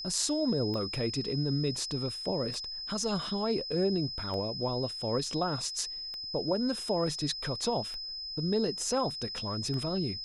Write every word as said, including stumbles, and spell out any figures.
A sawmill located in the midst of a forest has a high earning power while the forest lasts, but when the forest is cut off, the mill itself declines in value.